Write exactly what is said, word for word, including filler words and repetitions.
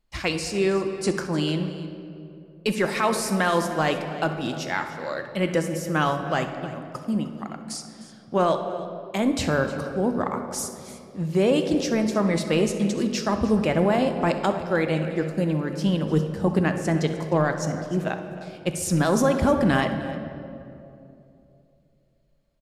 entice you to clean if your house smells like a beach afterward and it doesn't smell like, you know, cleaning products. Well, enter Clorox. They can transform your space into a tropical getaway by upgrading your cleaning routine with coconut-scented Clorox Scentiva. It smells like coconut,